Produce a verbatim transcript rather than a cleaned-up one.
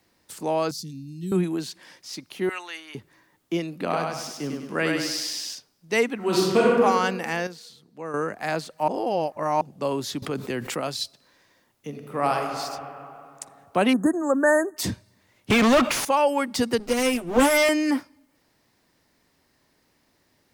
flaws. He knew he was securely in God's embrace. David was put upon, as were, as all or all those who put their trust in Christ. But he didn't lament. He looked forward to the day when